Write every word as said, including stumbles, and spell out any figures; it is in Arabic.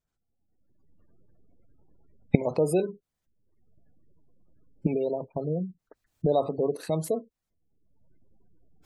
معتزل، بيلعب حاليا، بيلعب في الدوري الخمسة.